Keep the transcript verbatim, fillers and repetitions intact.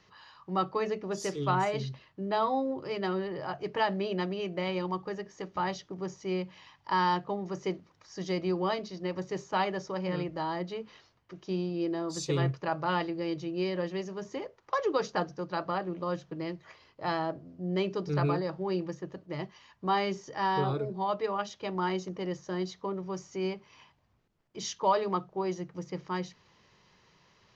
uma coisa que você Sim, faz, sim. não, e não, e para mim, na minha ideia, é uma coisa que você faz que você, ah, como você sugeriu antes, né, você sai da sua Hum. realidade, porque não, você vai para o Sim. trabalho, ganha dinheiro, às vezes você pode gostar do teu trabalho, lógico, né? Ah, nem todo trabalho Uhum. é ruim, você, tra- né? Mas ah, um Claro. hobby eu acho que é mais interessante quando você escolhe uma coisa que você faz